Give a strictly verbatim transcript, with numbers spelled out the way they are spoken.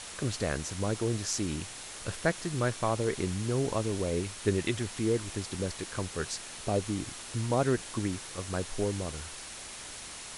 circumstance of my going to sea affected my father in no other way than it interfered with his domestic comforts by the immoderate grief of my poor mother.